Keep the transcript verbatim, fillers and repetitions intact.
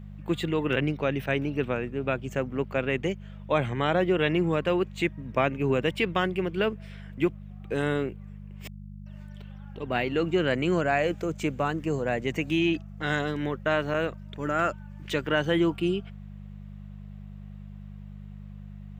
कुछ लोग running qualify नहीं कर पा रहे थे, बाकी सब लोग कर रहे थे। और हमारा जो रनिंग हुआ था वो चिप बांध के हुआ था। चिप बांध के मतलब जो आ, तो भाई लोग जो रनिंग हो रहा है तो चिप बांध के हो रहा है। जैसे कि आ, मोटा सा थोड़ा चक्रा सा जो कि